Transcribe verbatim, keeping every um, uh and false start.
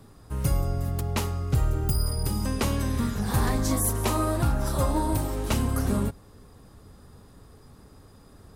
I just wanna hold you close.